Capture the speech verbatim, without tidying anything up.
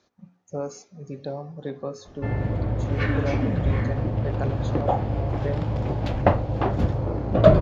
Thus, the term refers to geographic region, a collection of ten